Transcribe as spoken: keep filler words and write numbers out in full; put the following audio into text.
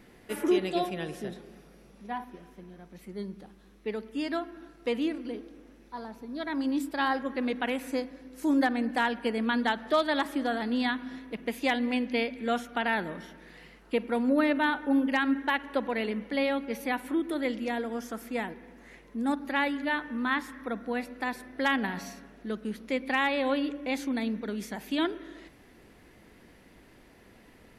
Fruto... Tiene que finalizar. Gracias, señora presidenta. Pero quiero pedirle a la señora ministra algo que me parece fundamental, que demanda toda la ciudadanía, especialmente los parados, que promueva un gran pacto por el empleo que sea fruto del diálogo social. No traiga más propuestas planas. Lo que usted trae hoy es una improvisación